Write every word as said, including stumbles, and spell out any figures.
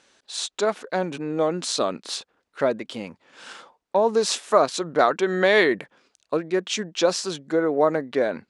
"Stuff and nonsense!" cried the king. "All this fuss about a maid! I'll get you just as good a one again.